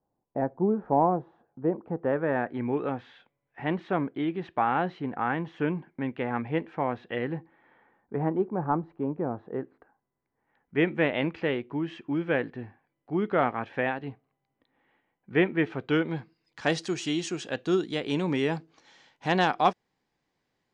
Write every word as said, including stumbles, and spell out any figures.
Er Gud for os, hvem kan da være imod os? Han, som ikke sparede sin egen søn, men gav ham hen for os alle, vil han ikke med ham skænke os alt? Hvem vil anklage Guds udvalgte? Gud gør retfærdig. Hvem vil fordømme? Kristus Jesus er død, ja endnu mere. Han er op